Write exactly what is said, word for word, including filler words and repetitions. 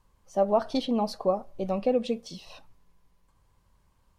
Savoir qui finance quoi et dans quel objectif.